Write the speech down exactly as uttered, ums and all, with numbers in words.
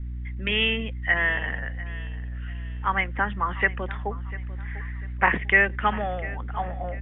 Mais euh, en même temps, je m'en fais pas trop. Parce que comme on, on, on